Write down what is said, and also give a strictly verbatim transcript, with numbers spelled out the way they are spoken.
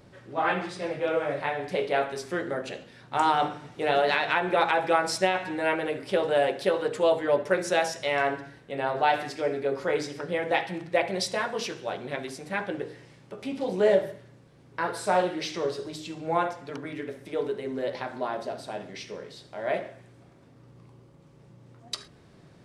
well, I'm just going to go to him and have him take out this fruit merchant. Um, you know, I, I'm go I've gone snapped, and then I'm going to kill the kill the twelve-year-old princess, and you know, life is going to go crazy from here. That can that can establish your plight and have these things happen. But but people live outside of your stories. At least you want the reader to feel that they live, have lives outside of your stories. All right.